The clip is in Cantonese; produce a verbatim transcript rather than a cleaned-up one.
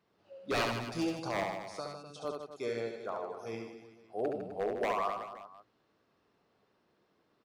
任天堂新出嘅遊戲好唔好玩